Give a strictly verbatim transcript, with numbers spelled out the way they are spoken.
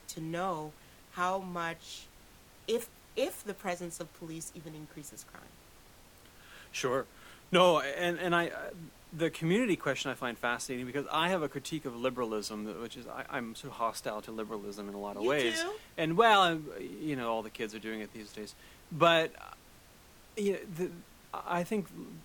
to know how much, if if the presence of police even increases crime. Sure. No, and, and I, the community question I find fascinating because I have a critique of liberalism, which is I, I'm sort of hostile to liberalism in a lot of you ways. Do? And well, you know, all the kids are doing it these days. But you know, the, I think